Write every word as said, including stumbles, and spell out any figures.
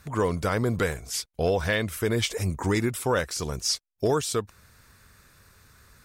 grown diamond bands, all hand-finished and graded for excellence. Or sub-